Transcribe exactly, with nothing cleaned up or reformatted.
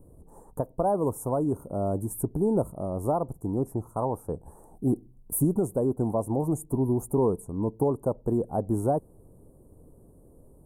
Как правило, в своих э, дисциплинах э, заработки не очень хорошие. И фитнес дает им возможность трудоустроиться, но только при обязательном